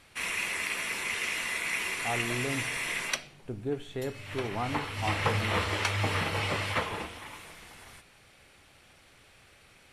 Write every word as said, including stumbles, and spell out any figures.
a link to give shape to one object.